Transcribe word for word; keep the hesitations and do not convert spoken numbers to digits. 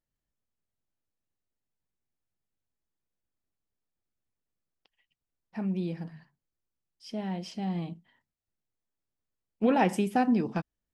ทำดีค่ะใช่ใช่อู้หลายซีซั่นอยู่ค่ะ